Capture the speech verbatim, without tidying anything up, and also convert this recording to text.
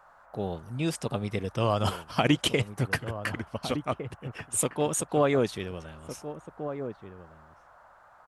こう、ニュースとか見てると、あの、こう、ハリケーンとかが来る場所なんで、そこ、そこは要注意でございます。そこ、そこは要注意でございます。